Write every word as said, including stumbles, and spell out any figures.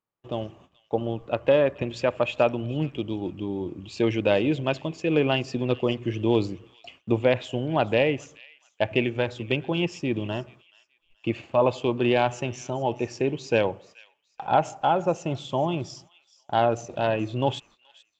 então, como até tendo se afastado muito do, do, do seu judaísmo, mas quando você lê lá em dois Coríntios doze, do verso um a dez, é aquele verso bem conhecido, né? Que fala sobre a ascensão ao terceiro céu. As, as ascensões, as, as noções